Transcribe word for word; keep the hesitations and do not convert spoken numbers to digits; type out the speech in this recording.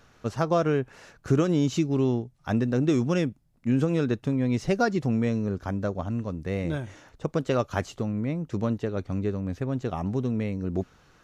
사과를 그런 인식으로 안 된다. 근데 이번에 윤석열 대통령이 세 가지 동맹을 간다고 한 건데 네. 첫 번째가 가치동맹, 두 번째가 경제동맹, 세 번째가 안보동맹을 못